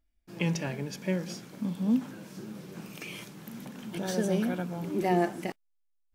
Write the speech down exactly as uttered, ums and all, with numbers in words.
Antagonist pairs. Mm-hmm. That is incredible. The, the